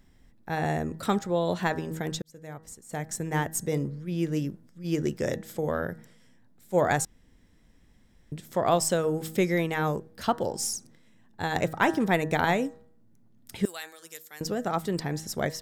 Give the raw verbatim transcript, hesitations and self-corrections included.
um, comfortable having friendships with the opposite sex, and that's been really, really good for for us. For also figuring out couples. Uh, if I can find a guy who I'm really good friends with, oftentimes his wife's